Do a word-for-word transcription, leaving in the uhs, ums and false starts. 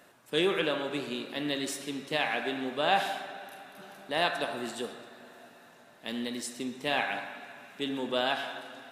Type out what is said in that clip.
فيعلم به أن الاستمتاع بالمباح لا يقدح في الزهد، أن الاستمتاع بالمباح